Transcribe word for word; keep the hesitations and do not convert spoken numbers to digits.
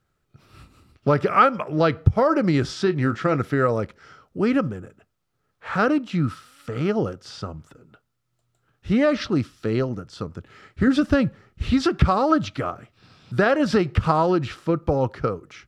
Like, I'm like, part of me is sitting here trying to figure out, like, wait a minute. How did you fail at something? He actually failed at something. Here's the thing. He's a college guy. That is a college football coach.